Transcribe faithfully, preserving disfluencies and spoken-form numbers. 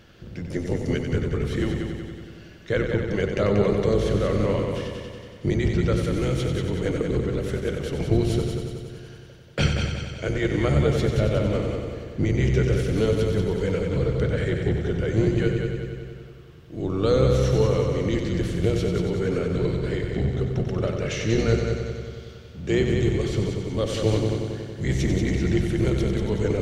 de Desenvolvimento pelo Brasil, quero cumprimentar o Anton Siluanov, ministro das Finanças e governador pela Federação Russa, a Nirmala Sitharaman, ministra das Finanças e governadora pela República da Índia, o Lan Fuan, ministro de Finanças e governador da República Popular da China, David Matsumoto, vice-ministro de Finanças e governador